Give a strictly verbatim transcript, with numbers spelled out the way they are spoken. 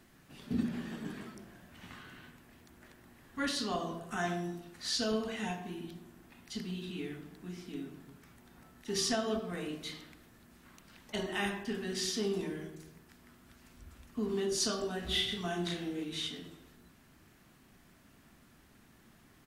First of all, I'm so happy to be here with you to celebrate an activist singer who meant so much to my generation.